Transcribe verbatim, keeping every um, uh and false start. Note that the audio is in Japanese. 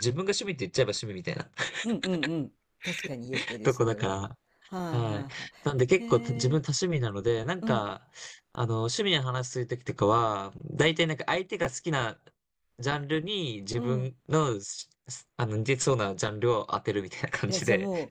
自分が趣味って言っちゃえば趣味みたいな うんうんうん。確かに言えてる、とこだかそれは。ら、はいはい。はい。なんでへ結構た自分え。多趣味なので、なんうん。か、あの、趣味の話するときとかは、大体なんか相手が好きなジャンルに自うん。分のしあの、似てそうなジャンルを当てるみたいな感いや、じで、じゃあもう